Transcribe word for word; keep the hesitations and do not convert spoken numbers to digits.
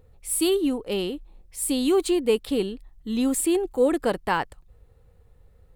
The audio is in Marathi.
सीयूए सीयूजी देखील ल्युसीन कोड करतात.